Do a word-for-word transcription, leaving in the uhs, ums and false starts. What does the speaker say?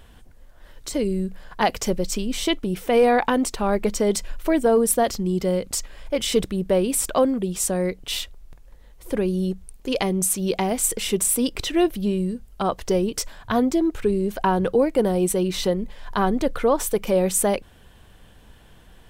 two. Activity should be fair and targeted for those that need it. It should be based on research. three. The N C S should seek to review, update and improve an organisation and across the care sector